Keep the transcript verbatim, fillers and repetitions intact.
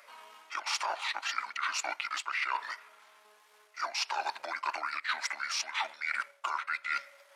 Я устал, что все люди жестоки и беспощадны. Я устал от боли, которую я чувствую и слышу в мире каждый день.